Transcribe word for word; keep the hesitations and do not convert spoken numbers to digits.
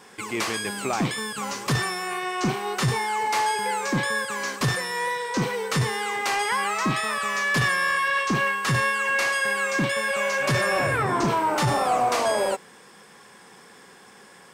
Giving the flight.